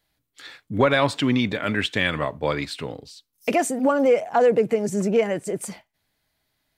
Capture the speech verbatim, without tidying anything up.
What else do we need to understand about bloody stools? I guess one of the other big things is, again, it's it's